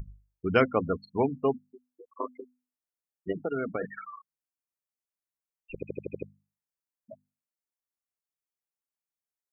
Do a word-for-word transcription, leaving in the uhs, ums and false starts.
куда колдовством топчут. Не пропадешь.